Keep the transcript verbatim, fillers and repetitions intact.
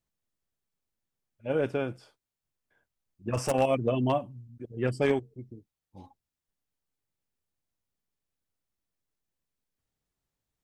Evet, evet. Yasa vardı ama yasa yoktu.